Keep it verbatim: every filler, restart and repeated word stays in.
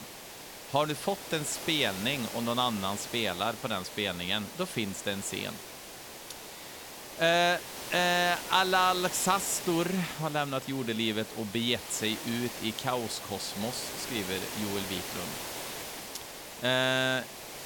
Har du fått en spelning och någon annan spelar på den spelningen, då finns det en scen. Eh, eh, Al-Al-Sastor har lämnat jordelivet och begett sig ut i kaoskosmos, skriver Joel Wiklund. Eh,